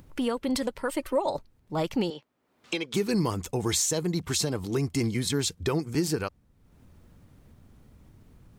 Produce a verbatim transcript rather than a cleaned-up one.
be open to the perfect role, like me. In a given month, over seventy percent of LinkedIn users don't visit a...